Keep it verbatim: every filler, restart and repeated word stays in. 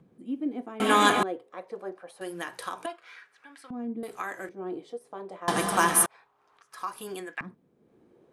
Even if I'm not like actively pursuing that topic, sometimes when I'm doing art or drawing, it's just fun to have a class talking in the back.